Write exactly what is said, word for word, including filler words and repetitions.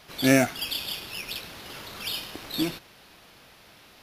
Yeah. Hmm.